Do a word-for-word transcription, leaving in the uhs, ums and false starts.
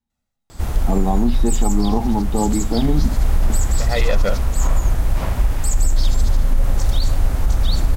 الله نفسي قبل ما نروح المنطقة دي، فاهم؟ دي حقيقة فعلا.